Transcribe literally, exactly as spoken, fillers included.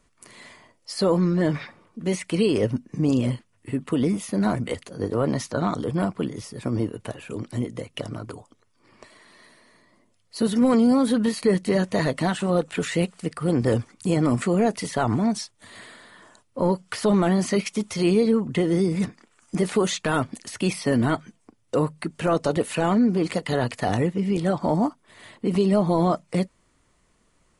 som beskrev mer hur polisen arbetade. Det var nästan aldrig några poliser som huvudpersoner i deckarna då. Så småningom så beslöt vi att det här kanske var ett projekt vi kunde genomföra tillsammans. Och sommaren sextiotre gjorde vi de första skisserna och pratade fram vilka karaktärer vi ville ha. Vi ville ha ett